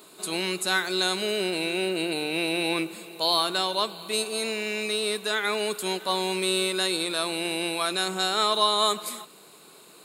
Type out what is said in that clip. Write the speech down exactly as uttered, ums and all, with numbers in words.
أنتم تعلمون قال رب إني دعوت قومي ليلا ونهارا